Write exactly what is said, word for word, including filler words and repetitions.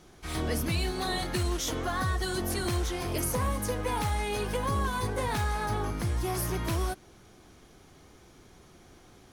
Возьми мою душу под утюжи, я за тебя ее отдам, если буду.